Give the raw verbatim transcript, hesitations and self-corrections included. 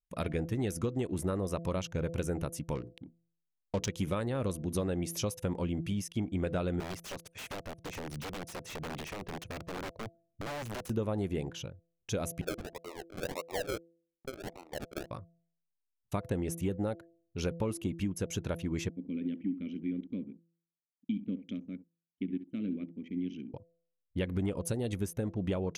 W Argentynie zgodnie uznano za porażkę reprezentacji Polski. Oczekiwania rozbudzone mistrzostwem olimpijskim i medalem Mistrzostw Świata w tysiąc dziewięćset siedemdziesiątym czwartym roku były zdecydowanie większe. Czy aspirowano? Faktem jest jednak, że polskiej piłce przytrafiły się pokolenia piłkarzy wyjątkowych. I to w czasach, kiedy wcale łatwo się nie żyło. Jakby nie oceniać występu biało